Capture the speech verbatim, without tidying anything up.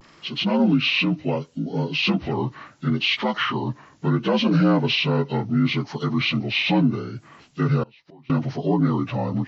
So it's not only simpler, uh, simpler in its structure, but it doesn't have a set of music for every single Sunday. It has, for example, for ordinary time,